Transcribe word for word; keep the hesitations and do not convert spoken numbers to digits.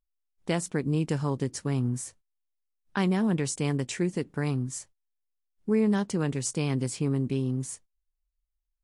Desperate need to hold its wings. I now understand the truth it brings. We're not to understand as human beings.